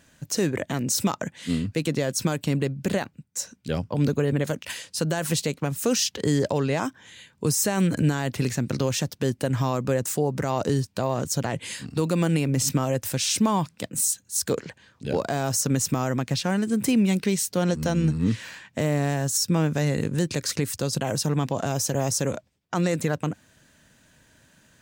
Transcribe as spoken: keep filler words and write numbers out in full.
tur än smör. Mm. Vilket gör att smör kan ju bli bränt ja. om du går i med det först. Så därför steker man först i olja och sen när till exempel då köttbiten har börjat få bra yta och sådär, mm. då går man ner med smöret för smakens skull. Ja. Och öser med smör och man kan köra en liten timjankvist och en liten mm. eh, smör, vitlöksklyfta och sådär och så håller man på och öser och öser och anledningen till att man